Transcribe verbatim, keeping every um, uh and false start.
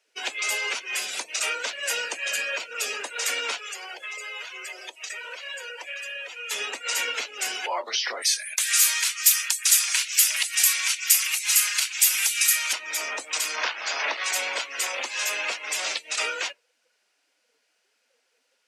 Barbra Streisand.